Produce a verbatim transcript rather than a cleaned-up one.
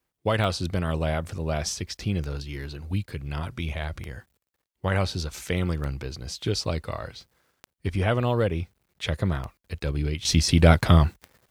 White House has been our lab for the last sixteen of those years, and we could not be happier. White House is a family-run business, just like ours. If you haven't already, check them out at W H C C dot com.